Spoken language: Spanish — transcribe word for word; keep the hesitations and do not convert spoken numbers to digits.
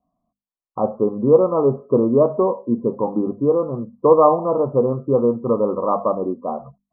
Ascendieron al estrellato y se convirtieron en toda una referencia dentro del rap americano.